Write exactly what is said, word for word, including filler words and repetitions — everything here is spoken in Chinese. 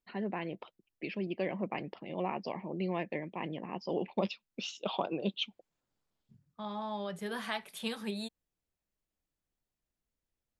他就把你朋，比如说一个人会把你朋友拉走，然后另外一个人把你拉走，我就不喜欢那种。哦，我觉得还挺有意